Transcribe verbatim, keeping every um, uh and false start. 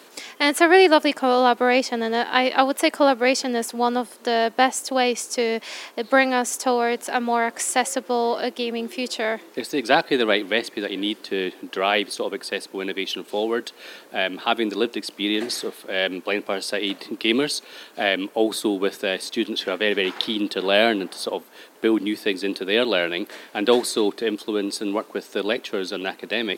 And it's a really lovely collaboration, and I, I would say collaboration is one of the best ways to bring us towards a more accessible uh, gaming future. It's exactly the right recipe that you need to drive sort of accessible innovation forward. Um, having the lived experience of um, blind farsighted gamers, um, also with uh, students who are very, very keen to learn and to sort of build new things into their learning, and also to influence and work with the lecturers and academics